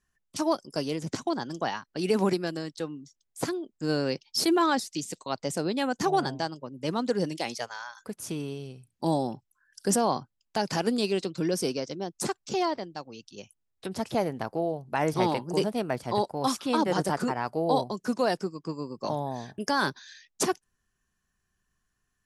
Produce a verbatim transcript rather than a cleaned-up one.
타고, 그러니까 예를 들어 타고나는 거야. 이래버리면은 좀 상, 그, 실망할 수도 있을 것 같아서. 왜냐면 타고난다는 건 내 맘대로 되는 게 아니잖아. 그치. 어. 그래서 딱 다른 얘기를 좀 돌려서 얘기하자면 착해야 된다고 얘기해. 좀 착해야 된다고? 말 잘 어, 듣고, 근데, 선생님 말 잘 듣고, 어, 시키는 아, 대로 맞아. 다 그, 잘하고. 어, 어, 그거야, 그거, 그거, 그거. 어. 그러니까 착,